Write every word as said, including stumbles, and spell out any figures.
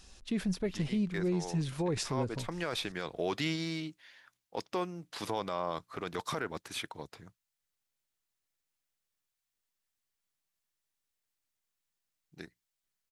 Chief Inspector, he'd raised his voice a little. 사업에 참여하시면 어디 어떤 부서나 그런 역할을 맡으실 것 같아요? 네.